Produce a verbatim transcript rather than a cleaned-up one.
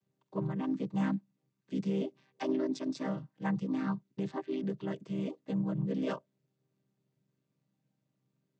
của món ăn Việt Nam. Vì thế, anh luôn trăn trở làm thế nào để phát huy được lợi thế về nguồn nguyên liệu.